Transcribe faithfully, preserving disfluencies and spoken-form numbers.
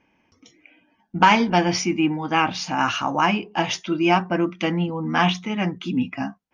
Ball va decidir mudar-se a Hawaii a estudiar per obtenir un màster en química.